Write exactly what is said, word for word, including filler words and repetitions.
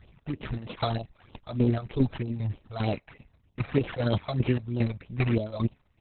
constituents. So, I mean, I'm talking like, if it's a hundred minute video, I'm